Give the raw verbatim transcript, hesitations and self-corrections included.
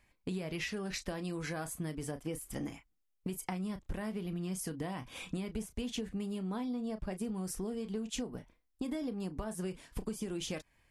Я решила, что они ужасно безответственные. Ведь они отправили меня сюда, не обеспечив минимально необходимые условия для учебы, не дали мне базовый фокусирующий